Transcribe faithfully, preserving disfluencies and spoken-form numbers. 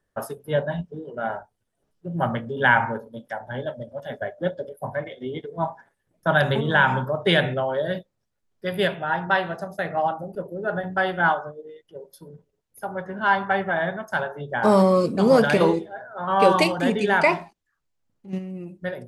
và sinh viên đấy, ví dụ là lúc mà mình đi làm rồi thì mình cảm thấy là mình có thể giải quyết được cái khoảng cách địa lý, đúng không? Sau này mình đi làm mình có tiền rồi ấy, cái việc mà anh bay vào trong Sài Gòn giống kiểu cuối tuần anh bay vào rồi kiểu chủ, xong rồi thứ hai anh bay về nó chả là gì cả. Ờ, Xong đúng hồi rồi, kiểu đấy ờ, kiểu thích hồi đấy thì đi tìm làm cách. Ừm, bên lại